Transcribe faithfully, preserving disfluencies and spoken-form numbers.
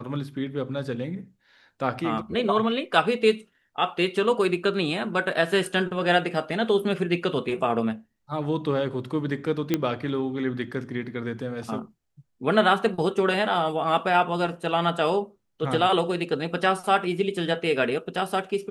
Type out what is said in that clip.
Normal speed पे अपना चलेंगे ताकि हाँ नहीं, एकदम। नॉर्मल नहीं, काफी तेज। आप तेज चलो, कोई दिक्कत नहीं है, बट ऐसे स्टंट वगैरह दिखाते हैं ना, तो उसमें फिर दिक्कत होती है पहाड़ों में। हाँ वो तो है, खुद को भी दिक्कत होती है, बाकी लोगों के लिए भी दिक्कत क्रिएट कर देते हैं वैसे। हाँ, वरना रास्ते बहुत चौड़े हैं ना, वहां पे आप अगर चलाना चाहो तो हाँ चला लो, कोई दिक्कत नहीं। पचास साठ इजीली चल जाती है गाड़ी, और पचास साठ की